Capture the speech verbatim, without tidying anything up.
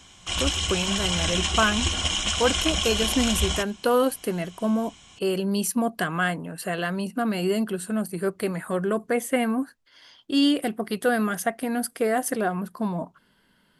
Pueden dañar el pan porque ellos necesitan todos tener como el mismo tamaño, o sea, la misma medida. Incluso nos dijo que mejor lo pesemos y el poquito de masa que nos queda se la vamos como